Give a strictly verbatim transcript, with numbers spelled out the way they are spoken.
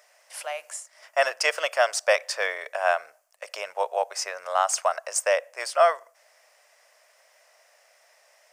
flags. And it definitely comes back to, um, again, what, what we said in the last one, is that there's no